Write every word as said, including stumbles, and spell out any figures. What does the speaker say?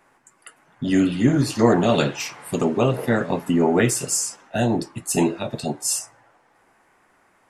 You'll use your knowledge for the welfare of the oasis and its inhabitants.